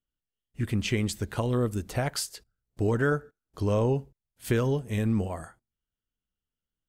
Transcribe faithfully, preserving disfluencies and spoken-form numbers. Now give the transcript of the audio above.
You can change the color of the text, border, glow, fill, and more.